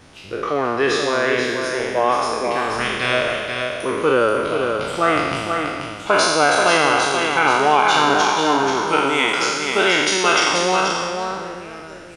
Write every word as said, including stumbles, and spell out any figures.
the corner this way to this little box that we kind of rigged up. We put a, put a flame, flame, plexiglass plate on it so we kind of watch how much corn we were putting in. Put in too much corn,